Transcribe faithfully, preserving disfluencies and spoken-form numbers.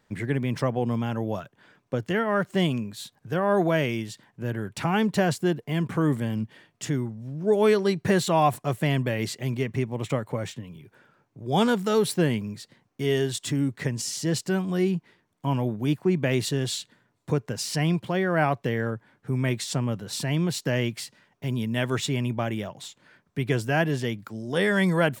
You're going to be in trouble no matter what. But there are things, there are ways that are time-tested and proven to royally piss off a fan base and get people to start questioning you. One of those things is to consistently, on a weekly basis, put the same player out there who makes some of the same mistakes, and you never see anybody else. Because that is a glaring red